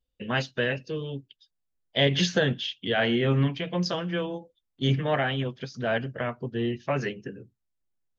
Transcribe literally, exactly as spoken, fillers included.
mais perto é distante. E aí eu não tinha condição de eu ir morar em outra cidade para poder fazer, entendeu?